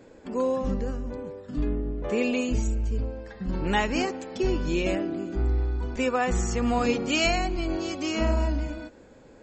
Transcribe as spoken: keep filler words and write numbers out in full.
Года ты листик на ветке ели, ты восьмой день недели.